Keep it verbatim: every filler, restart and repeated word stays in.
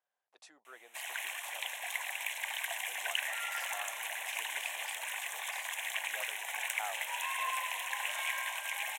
The two brigands looked at each other. The one with a smile of lasciviousness on his lips, the other with the pallor of death.